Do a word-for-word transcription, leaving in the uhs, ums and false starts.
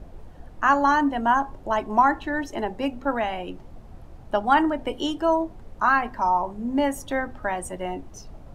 I lined them up like marchers in a big parade. The one with the eagle I call Mister President.